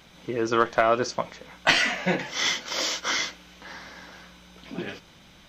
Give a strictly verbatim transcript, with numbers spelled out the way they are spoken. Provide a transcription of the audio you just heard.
He has erectile dysfunction.